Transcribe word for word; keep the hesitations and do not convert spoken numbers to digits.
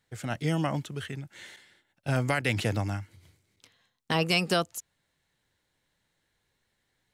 Even naar Irma om te beginnen. Uh, waar denk jij dan aan? Nou, ik denk dat